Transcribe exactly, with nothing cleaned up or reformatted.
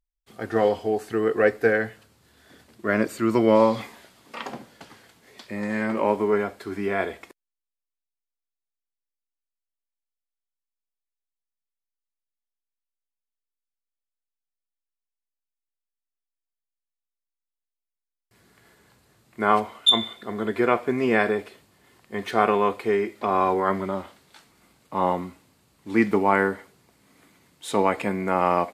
I draw a hole through it right there, ran it through the wall, and all the way up to the attic. Now I'm, I'm gonna get up in the attic and try to locate uh, where I'm gonna um, lead the wire so I can uh,